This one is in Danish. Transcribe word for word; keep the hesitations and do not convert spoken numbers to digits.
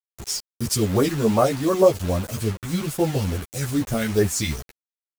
It's a way to remind your loved one of a beautiful moment every time they see it.